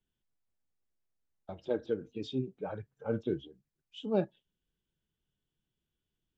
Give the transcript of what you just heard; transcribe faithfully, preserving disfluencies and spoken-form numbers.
Tabii tabii, tabii. Kesinlikle harita, harita üzerinde. Ama